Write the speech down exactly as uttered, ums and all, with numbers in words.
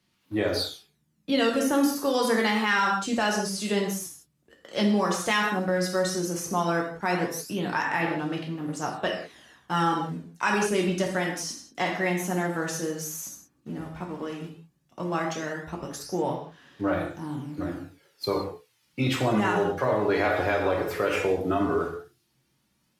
Yes. You know, because some schools are going to have two thousand students and more staff members versus a smaller private, you know, I, I don't know, making numbers up. But um, obviously it'd be different at Grand Center versus, you know, probably a larger public school. Right, um, right. So each one yeah. will probably have to have like a threshold number